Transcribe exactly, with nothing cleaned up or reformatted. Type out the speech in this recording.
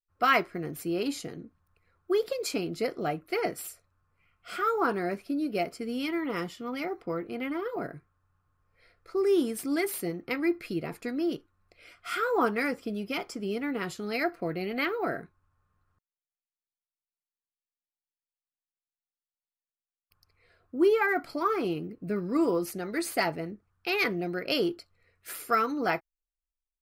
by pronunciation, we can change it like this. How on earth can you get to the international airport in an hour? Please listen and repeat after me. How on earth can you get to the international airport in an hour? We are applying the rules number seven and number eight from lecture